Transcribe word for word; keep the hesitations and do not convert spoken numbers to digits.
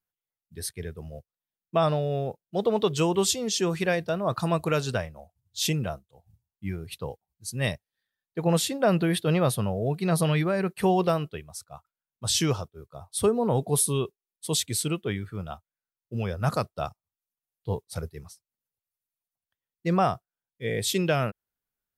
ですけれども、まあ、あの、もともと浄土真宗を開いたのは鎌倉時代の親鸞という人ですね。で、この親鸞という人には、その大きな、そのいわゆる教団といいますか、まあ、宗派というか、そういうものを起こす、組織するというふうな思いはなかったとされています。で、まあ、えー、親鸞